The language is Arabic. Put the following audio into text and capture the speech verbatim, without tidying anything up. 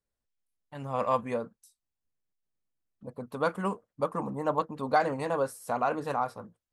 يا نهار ابيض. ده كنت باكله باكله من هنا، بطني توجعني من هنا، بس على قلبي زي العسل.